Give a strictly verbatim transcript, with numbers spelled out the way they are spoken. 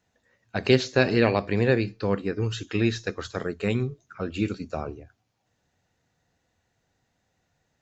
Aquesta era la primera victòria d'un ciclista costa-riqueny al Giro d'Itàlia.